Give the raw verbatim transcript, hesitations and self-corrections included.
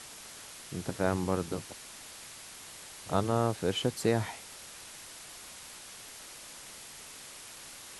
انت فاهم برضه. انا في ارشاد سياحي.